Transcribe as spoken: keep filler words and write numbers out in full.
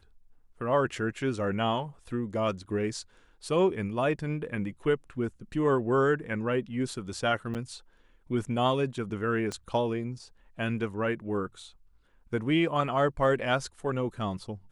For our churches are now, through God's grace, so enlightened and equipped with the pure word and right use of the sacraments, with knowledge of the various callings and of right works, that we on our part ask for no counsel,